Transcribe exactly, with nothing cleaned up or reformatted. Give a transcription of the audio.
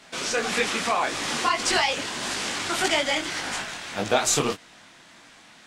seven fifty-five. five two eight. Off we go then. And that sort of